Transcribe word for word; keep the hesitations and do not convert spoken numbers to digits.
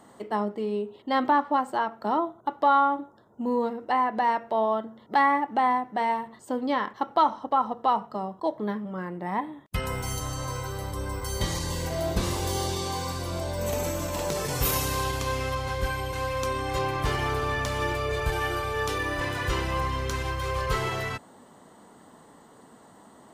tàu thì nam ba hoa sạp có apong mùa ba ba pon ba ba ba sâu nhả hấp bò hấp bò hấp bò có cục nàng màn ra